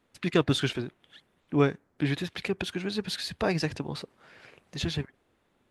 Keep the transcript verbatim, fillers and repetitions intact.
Explique un peu ce que je faisais. Ouais, mais je vais t'expliquer un peu ce que je faisais parce que c'est pas exactement ça. Déjà, j'avais